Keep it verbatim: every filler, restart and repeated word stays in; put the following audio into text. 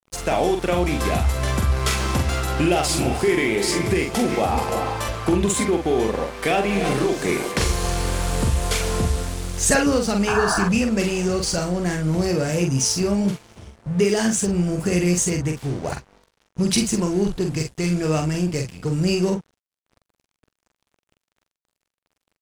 Esta otra orilla. Las mujeres de Cuba. Conducido por Cari Roque. Saludos amigos y bienvenidos a una nueva edición de Las Mujeres de Cuba. Muchísimo gusto en que estén nuevamente aquí conmigo.